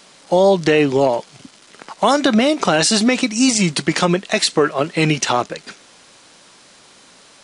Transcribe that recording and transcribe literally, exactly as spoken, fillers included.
all day long. On-demand classes make it easy to become an expert on any topic.